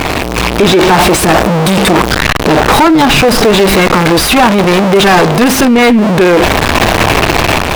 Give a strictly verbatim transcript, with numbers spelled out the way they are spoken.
Et j'ai pas fait ça du tout. La première chose que j'ai fait quand je suis arrivée, déjà deux semaines de